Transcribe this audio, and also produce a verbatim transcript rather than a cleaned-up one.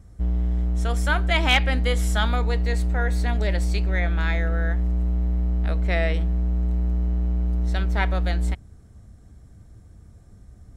So something happened this summer with this person, with a secret admirer. Okay. Some type of intent.